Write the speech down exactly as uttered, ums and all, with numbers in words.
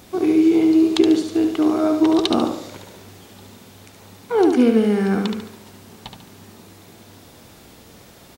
Isn't he just adorable? Oh. Look at him.